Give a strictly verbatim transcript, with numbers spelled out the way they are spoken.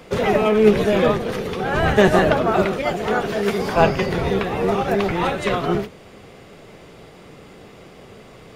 Fark etmiyor.